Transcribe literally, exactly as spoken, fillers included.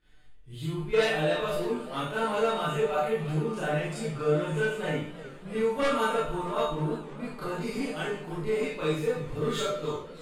UPI आल्यापासून आता मला माझे पाकिट घेऊन जाण्याची गरजच नाही. निव्वळ माझा फोन वापरून मी कधीही आणि कुठेही पैसे भरू शकतो.